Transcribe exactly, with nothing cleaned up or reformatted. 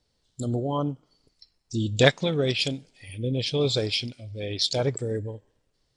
Number one, the declaration and initialization of a static variable